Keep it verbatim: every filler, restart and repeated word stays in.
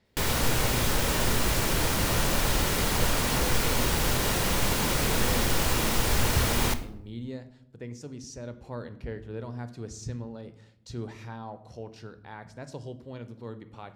Media, but they can still be set apart in character. They don't have to assimilate to how culture acts. That's the whole point of the Glory Be podcast.